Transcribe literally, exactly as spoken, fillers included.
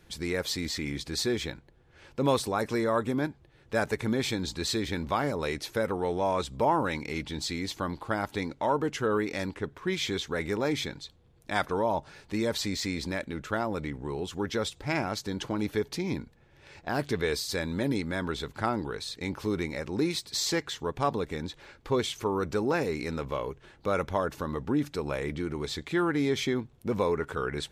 the F C C's decision. The most likely argument? That the Commission's decision violates federal laws barring agencies from crafting arbitrary and capricious regulations. After all, the F C C's net neutrality rules were just passed in twenty fifteen. Activists and many members of Congress, including at least six Republicans, pushed for a delay in the vote, but apart from a brief delay due to a security issue, the vote occurred as